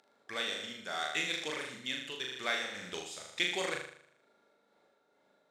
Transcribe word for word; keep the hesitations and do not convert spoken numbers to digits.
Playa Linda, en el corregimiento de Playa Mendoza, que corre